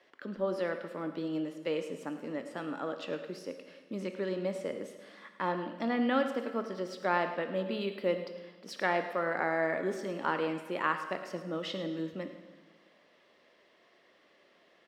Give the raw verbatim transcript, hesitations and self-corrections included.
composer or performer being in the space is something that some electroacoustic music really misses. Um, and I know it's difficult to describe, but maybe you could describe for our listening audience the aspects of motion and movement.